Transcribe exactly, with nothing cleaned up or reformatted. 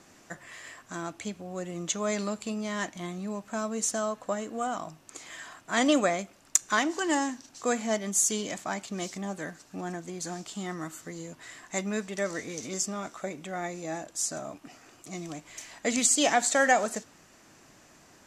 uh, people would enjoy looking at, and you will probably sell quite well. Anyway, I'm going to go ahead and see if I can make another one of these on camera for you. I had moved it over. It is not quite dry yet, so anyway. As you see, I've started out with a